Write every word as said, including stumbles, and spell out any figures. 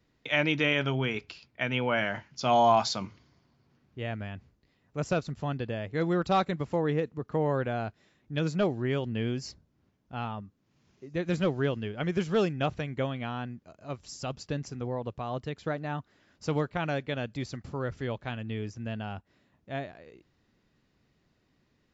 Any day of the week, anywhere. It's all awesome. Yeah, man. Let's have some fun today. We were talking before we hit record. Uh, you know, there's no real news. Um, there, there's no real news. I mean, there's really nothing going on of substance in the world of politics right now. So we're kind of going to do some peripheral kind of news. And then uh, I,